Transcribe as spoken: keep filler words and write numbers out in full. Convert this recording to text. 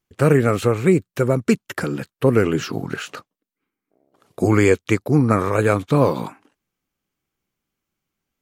tarinansa riittävän pitkälle todellisuudesta. Kuljetti kunnan rajan taa.